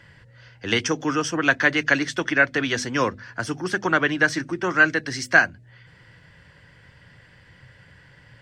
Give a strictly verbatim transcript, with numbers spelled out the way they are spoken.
El hecho ocurrió sobre la calle Calixto Quirarte Villaseñor, a su cruce con avenida Circuito Real de Tezistán.